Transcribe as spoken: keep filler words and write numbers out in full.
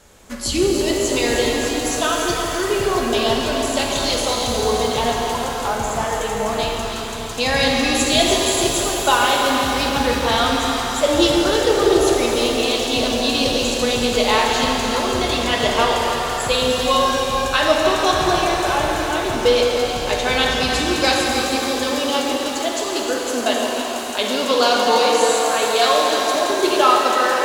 Two good Samaritans who stopped a thirty-year-old man from sexually assaulting a woman at a park on Saturday morning. Aaron, who stands at six foot five and three hundred pounds, said he heard the woman screaming and he immediately sprang into action, knowing that he had to help, saying, quote, "I'm a football player, I'm kind of big. I try not to be too aggressive with people knowing I could potentially hurt somebody. I do have a loud voice. I yelled, told him to get off of her,